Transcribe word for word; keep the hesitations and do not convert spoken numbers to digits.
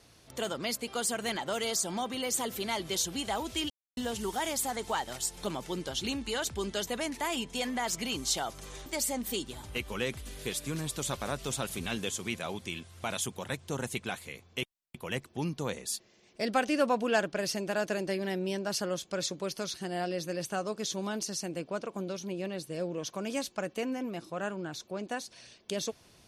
Electrodomésticos, ordenadores o móviles al final de su vida útil en los lugares adecuados, como puntos limpios, puntos de venta y tiendas Green Shop. De sencillo. Ecolec gestiona estos aparatos al final de su vida útil para su correcto reciclaje. ecolec punto es. El Partido Popular presentará treinta y una enmiendas a los presupuestos generales del Estado que suman sesenta y cuatro coma dos millones de euros. Con ellas pretenden mejorar unas cuentas que a su